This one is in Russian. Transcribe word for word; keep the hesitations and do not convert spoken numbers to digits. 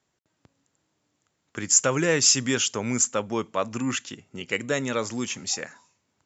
представляю себе что мы с тобой подружки никогда не разлучимся